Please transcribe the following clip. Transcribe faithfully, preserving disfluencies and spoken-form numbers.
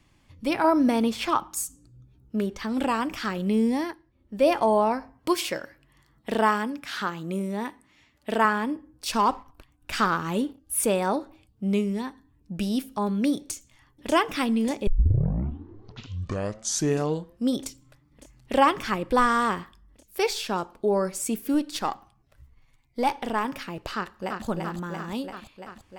There are many shops มีทั้งร้านขายเนื้อ There are butcher ร้านขายเนื้อร้าน shop ขาย sell เนื้อ beef or meat ร้านขายเนื้อ that sell meat ร้านขายปลา fish shop or seafood shop และร้านขายผักและผลไม้